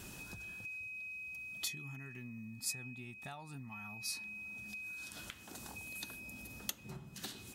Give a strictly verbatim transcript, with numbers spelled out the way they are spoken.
two hundred seventy-eight thousand miles.